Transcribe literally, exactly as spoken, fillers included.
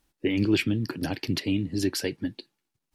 The Englishman could not contain his excitement.